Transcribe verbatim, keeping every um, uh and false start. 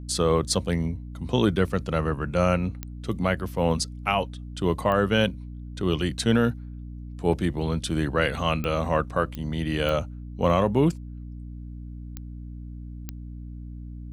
So it's something completely different than I've ever done. Took microphones out to a car event, to Elite Tuner, pull people into the Right Honda Hard Parking Media One Auto booth.